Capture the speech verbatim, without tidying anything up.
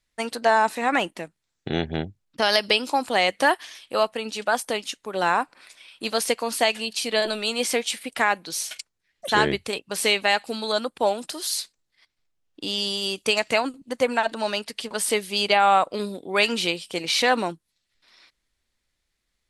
dentro da ferramenta. Uhum. Então, ela é bem completa. Eu aprendi bastante por lá. E você consegue ir tirando mini certificados, sabe? Sei. Tem- você vai acumulando pontos. E tem até um determinado momento que você vira um ranger, que eles chamam.